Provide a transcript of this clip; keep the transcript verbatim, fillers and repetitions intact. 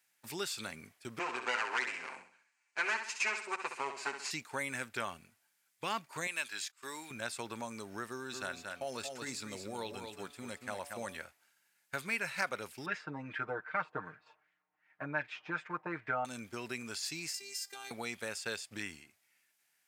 of listening to Build a Better Radio. And that's just what the folks at C. Crane have done. Bob Crane and his crew, nestled among the rivers and, and tallest trees in the world in Fortuna, California, have made a habit of listening to their customers. And that's just what they've done in building the C C Skywave S S B.